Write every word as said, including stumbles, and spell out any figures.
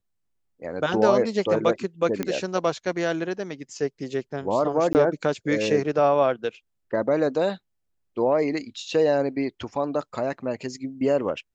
Yani Ben de onu dua, diyecektim. dua Bakü Bakü yer. dışında başka bir yerlere de mi gitsek diyecektim. Var var Sonuçta ya, birkaç büyük e, şehri daha vardır. Gebele'de doğa ile iç içe yani bir Tufan'da kayak merkezi gibi bir yer var.